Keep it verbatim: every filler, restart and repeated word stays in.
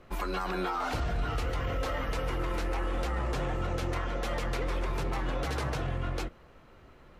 Phenomenon.